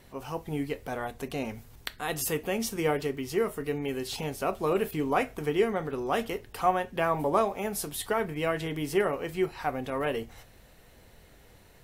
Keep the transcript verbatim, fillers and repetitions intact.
of helping you get better at the game. I had to say thanks to the R J B zero for giving me this chance to upload. If you liked the video, remember to like it, comment down below, and subscribe to the R J B zero if you haven't already.